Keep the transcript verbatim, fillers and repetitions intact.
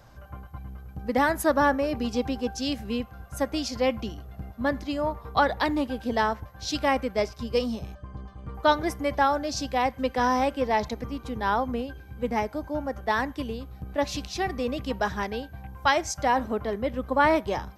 विधानसभा में बीजेपी के chief whip Satish Reddy, मंत्रियों और अन्य के खिलाफ शिकायतें दर्ज की गई हैं। कांग्रेस नेताओं ने शिकायत में कहा है कि राष्ट्रपति चुनाव में विधायकों को मतदान के लिए प्रशिक्षण देने के बहाने फाइव स्टार होटल में रुकवाया गया